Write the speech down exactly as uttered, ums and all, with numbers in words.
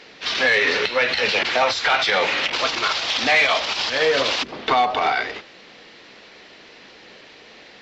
There he is, right there. El Scotcho. What's the matter? Nail. Nail. Popeye.